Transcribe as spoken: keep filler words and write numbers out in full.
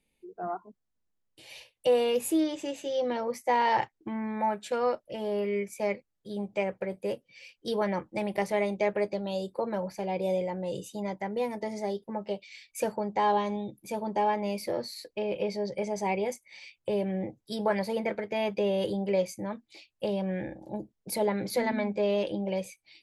tu trabajo? Eh, sí, sí, sí, me gusta mucho el ser intérprete y bueno, en mi caso era intérprete médico, me gusta el área de la medicina también, entonces ahí como que se juntaban, se juntaban esos, eh, esos, esas áreas. Em, y bueno, soy intérprete de inglés, ¿no? Em, solam- solamente inglés.